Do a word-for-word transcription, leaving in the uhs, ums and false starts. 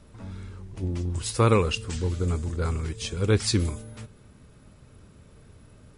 u stvaralaštvu Bogdana Bogdanovića. Recimo,